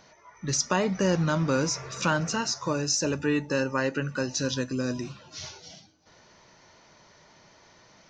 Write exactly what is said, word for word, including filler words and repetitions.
Despite their numbers, Francescois celebrate their vibrant culture regularly.